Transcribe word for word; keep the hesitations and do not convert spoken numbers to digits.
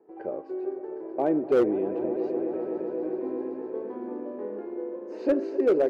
Cast. I'm Damien Thompson. Since the election